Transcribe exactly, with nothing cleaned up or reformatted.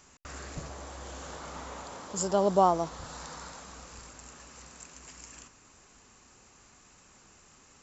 задолбала